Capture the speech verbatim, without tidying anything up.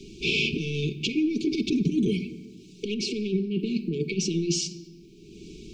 Uh, Jenny, welcome back to the program. Thanks for having me back, Marcus. I was